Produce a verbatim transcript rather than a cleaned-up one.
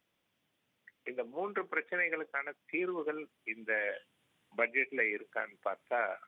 இந்த மூன்று பிரச்சனைகளுக்கான தீர்வுகள் இந்த பட்ஜெட்ல இருக்கான்னு பார்த்தா